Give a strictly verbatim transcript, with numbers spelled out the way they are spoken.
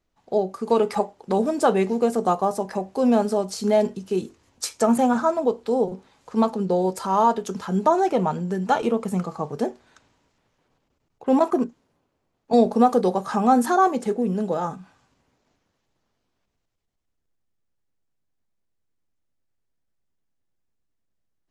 어, 그거를 겪, 너 혼자 외국에서 나가서 겪으면서 지낸, 이게 직장 생활 하는 것도 그만큼 너 자아를 좀 단단하게 만든다? 이렇게 생각하거든? 그만큼, 어, 그만큼 너가 강한 사람이 되고 있는 거야.